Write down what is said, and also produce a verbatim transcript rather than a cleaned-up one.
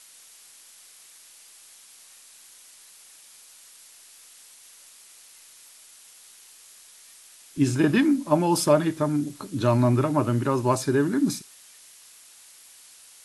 İzledim ama o sahneyi tam canlandıramadım. Biraz bahsedebilir misin?